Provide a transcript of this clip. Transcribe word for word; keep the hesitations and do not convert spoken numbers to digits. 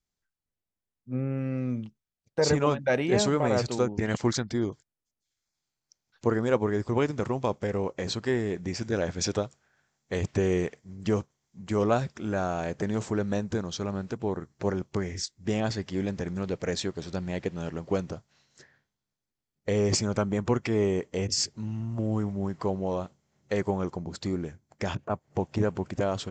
Mm, ¿te Sí, no, eso recomendaría que me para dices tú tu... tiene full sentido. Porque mira, porque disculpa que te interrumpa, pero eso que dices de la F Z, este, yo, yo la, la he tenido full en mente, no solamente por, por el, pues, bien asequible en términos de precio, que eso también hay que tenerlo en cuenta, eh, sino también porque es muy, muy cómoda eh, con el combustible. Gasta poquita, poquita gasolina.